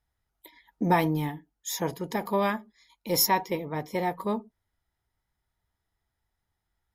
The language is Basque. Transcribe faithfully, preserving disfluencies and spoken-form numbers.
Baina, sortutakoa, esate baterako,